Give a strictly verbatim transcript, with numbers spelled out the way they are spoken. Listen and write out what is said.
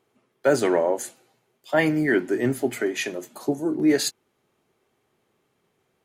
Bazarov pioneered the infiltration of covertly established